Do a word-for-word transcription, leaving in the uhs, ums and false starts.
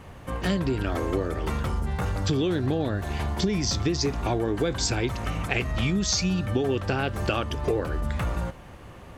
and in our world. To learn more, please visit our website at u c bogota dot org.